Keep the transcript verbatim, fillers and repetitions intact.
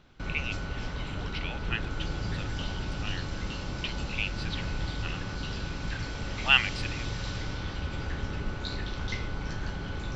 game. We forged all kinds of tools out of Colin's iron dual cane cisterns. Um, Lamech City.